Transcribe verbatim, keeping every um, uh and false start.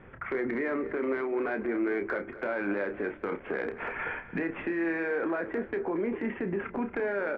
frecvent în una din capitalele acestor țări. Deci, la aceste comisii se discută